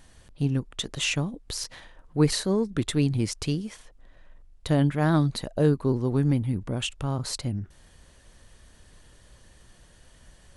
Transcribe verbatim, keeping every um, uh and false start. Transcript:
He looked at the shops, whistled between his teeth, turned round to ogle the women who brushed past him.